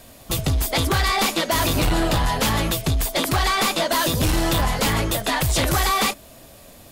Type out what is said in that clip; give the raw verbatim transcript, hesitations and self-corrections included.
That's what I like about you. I like. That's what I like about you. I like about you. That's what I like.